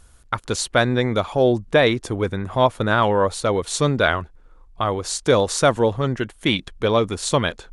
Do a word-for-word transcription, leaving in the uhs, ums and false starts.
After spending the whole day to within half an hour or so of sundown, I was still several hundred feet below the summit.